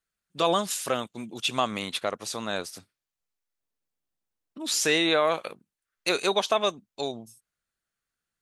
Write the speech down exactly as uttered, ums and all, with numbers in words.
Do Alan Franco, ultimamente, cara, pra ser honesto. Não sei, eu, eu, eu gostava. Ou,